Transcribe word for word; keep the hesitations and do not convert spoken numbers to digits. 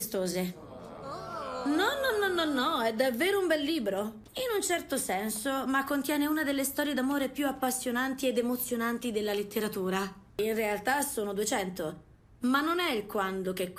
No, no, no, no, no, è davvero un bel libro. In un certo senso, ma contiene una delle storie d'amore più appassionanti ed emozionanti della letteratura. In realtà sono duecento, ma non è il quando che